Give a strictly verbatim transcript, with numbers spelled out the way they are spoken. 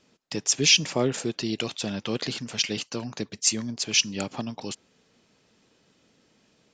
Der Zwischenfall führte jedoch zu einer deutlichen Verschlechterung der Beziehungen zwischen Japan und Großbritannien.